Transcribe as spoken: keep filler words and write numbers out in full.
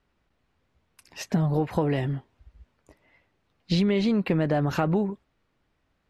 C'est un gros problème. J'imagine que madame Rabault…